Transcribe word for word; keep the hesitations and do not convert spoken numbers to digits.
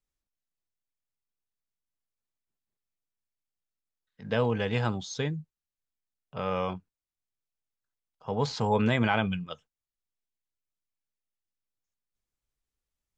دولة ليها نصين. آه هو بص، هو منين من العالم بالمغرب.